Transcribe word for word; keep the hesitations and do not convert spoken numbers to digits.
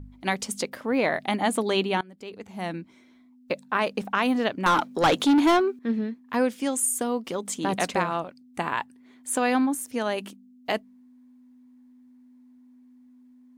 an artistic career. And as a lady on the date with him, if I, if I ended up not liking him, mm-hmm. I would feel so guilty That's about true. that. So I almost feel like at